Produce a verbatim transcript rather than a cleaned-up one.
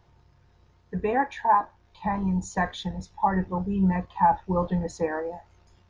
The Bear Trap Canyon section is part of the Lee Metcalf Wilderness Area.